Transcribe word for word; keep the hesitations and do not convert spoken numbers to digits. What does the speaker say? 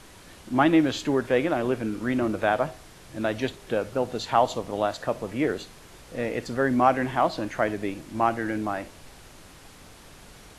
My name is Stuart Fagan. I live in Reno, Nevada, and I just uh, built this house over the last couple of years. It's a very modern house, and I try to be modern in my